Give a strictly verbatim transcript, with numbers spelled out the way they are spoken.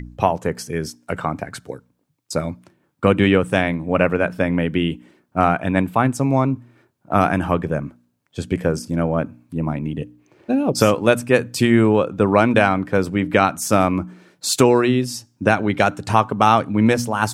politics is a contact sport. So go do your thing, whatever that thing may be, uh, and then find someone uh, and hug them, just because, you know what, you might need it. So let's get to the rundown, because we've got some stories that we got to talk about. We missed last